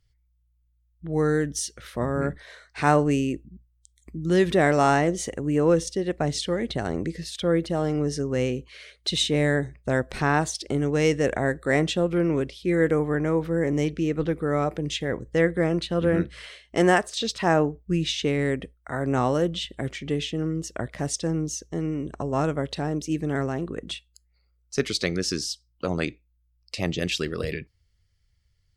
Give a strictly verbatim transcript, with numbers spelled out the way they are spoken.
words for mm-hmm. how we lived our lives. We always did it by storytelling, because storytelling was a way to share our past in a way that our grandchildren would hear it over and over, and they'd be able to grow up and share it with their grandchildren. Mm-hmm. And that's just how we shared our knowledge, our traditions, our customs, and a lot of our times, even our language. It's interesting. This is only tangentially related.